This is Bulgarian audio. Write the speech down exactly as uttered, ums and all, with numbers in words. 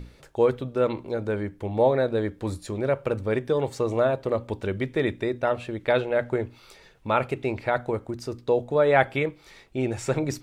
който да, да ви помогне, да ви позиционира предварително в съзнанието на потребителите, и там ще ви кажа някои маркетинг хакове, които са толкова яки и не съм ги